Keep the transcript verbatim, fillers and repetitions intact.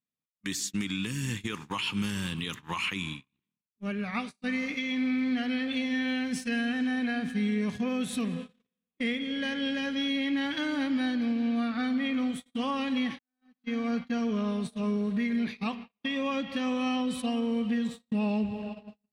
بسم الله الرحمن الرحيم والعصر إن الإنسان لفي خسر إلا الذين آمنوا وعملوا الصالحات وتواصوا بالحق وتواصوا بالصبر.